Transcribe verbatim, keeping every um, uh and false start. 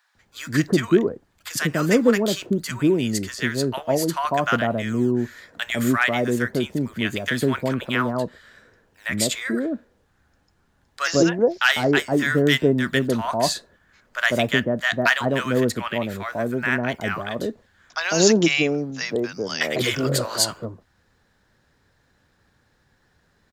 You You could could do it, do it, 'cause I because I know they know they wanna wanna keep keep doing doing these, these, 'cause 'cause there's there's always always talk talk about a about a new new a new a new Friday the Friday the thirteenth thirteenth movie. I movie. I think think there's there's one one coming coming out out next next year? year? But Is But it? I I I there have there's been there been have been been talks, talks, but I but I think think that that that I I don't don't know know if it's if it's gone gone any any farther farther than than that. I that. I doubt doubt it. it. I know I there's a know there's a game game they've they've been been And the like, like, game looks "Ugh, awesome. awesome."